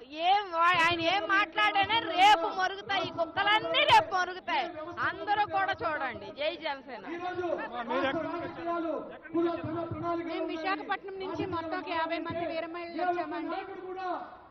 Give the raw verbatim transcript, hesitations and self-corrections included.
ఏం ఆయన ఏం మాట్లాడేనే రేపు మరుగుతాయి, ఈ కుక్కలన్నీ రేపు మరుగుతాయి. అందరూ కూడా చూడండి. జై జనసేన. మేము విశాఖపట్నం నుంచి మొత్తం యాభై మంది వీర మహిళలు వచ్చామండి.